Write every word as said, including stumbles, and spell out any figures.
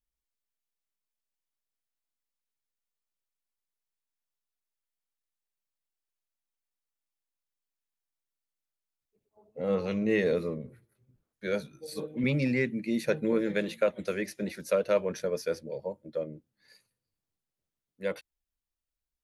Also, ne, also, ja, so Mini-Läden gehe ich halt nur hin, wenn ich grad unterwegs bin, nicht viel Zeit habe und schnell was zu essen brauche und dann ja.